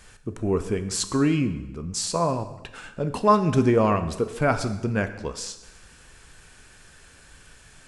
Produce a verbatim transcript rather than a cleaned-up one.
The poor thing screamed and sobbed, and clung to the arms that fastened the necklace.